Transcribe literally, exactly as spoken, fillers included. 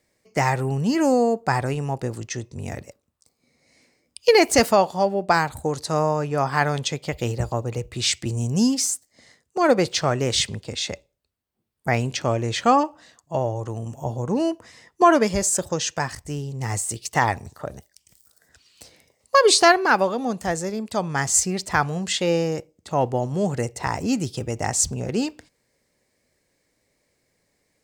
درونی رو برای ما به وجود میاره. این اتفاقها و برخوردها یا هر آنچه که غیر قابل پیش بینی نیست ما رو به چالش میکشه و این چالش ها آروم آروم ما رو به حس خوشبختی نزدیکتر میکنه. ما بیشتر مواقع منتظریم تا مسیر تموم شه تا با مهر تأییدی که به دست میاریم